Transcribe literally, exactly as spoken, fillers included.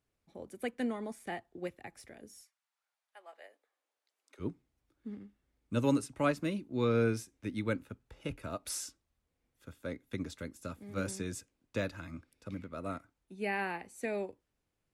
holds. It's like the normal set with extras. I love it. Cool. Mm-hmm. Another one that surprised me was that you went for pickups for f- finger strength stuff mm. versus dead hang. Tell me a bit about that. Yeah. So